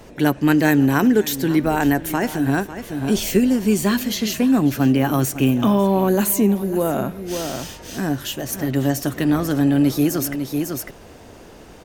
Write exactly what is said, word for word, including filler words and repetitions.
Glaubt man deinem Namen, lutschst du lieber an der Pfeife, hä? Ich fühle, wie saphische Schwingungen von dir ausgehen. Oh, lass sie in Ruhe. Ach, Schwester, du wärst doch genauso, wenn du nicht Jesus, nicht Jesus...